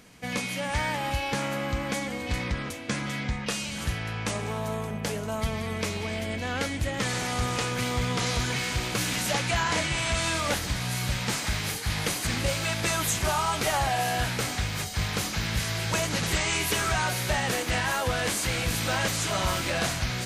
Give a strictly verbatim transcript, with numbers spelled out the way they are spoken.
Stronger.